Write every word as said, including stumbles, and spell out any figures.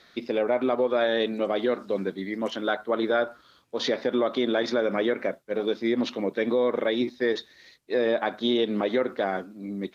y celebrar la boda en Nueva York, donde vivimos en la actualidad, o si hacerlo aquí en la isla de Mallorca. Pero decidimos, como tengo raíces eh, aquí en Mallorca, me